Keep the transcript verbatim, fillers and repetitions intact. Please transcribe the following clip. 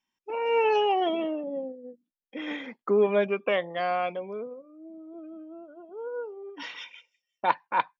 กูกำลังจะแต่งงานนะมึง